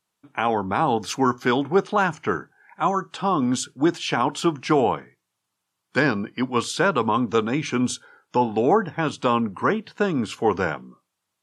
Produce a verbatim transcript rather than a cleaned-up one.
Our mouths were filled with laughter, our tongues with shouts of joy. Then it was said among the nations, "The Lord has done great things for them."